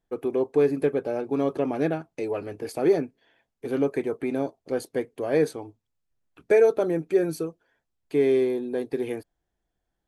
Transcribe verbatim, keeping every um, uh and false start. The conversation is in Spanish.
pero tú lo puedes interpretar de alguna otra manera e igualmente está bien. Eso es lo que yo opino respecto a eso. Pero también pienso que la inteligencia